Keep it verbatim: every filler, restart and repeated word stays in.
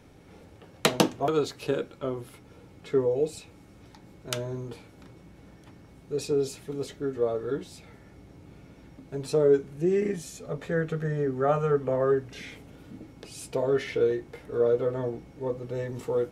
I bought this kit of tools, and this is for the screwdrivers. And so these appear to be rather large star shape, or I don't know what the name for it